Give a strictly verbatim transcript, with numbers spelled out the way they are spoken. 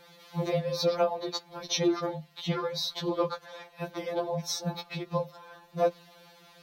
Game is surrounded by children, curious to look at the animals and people that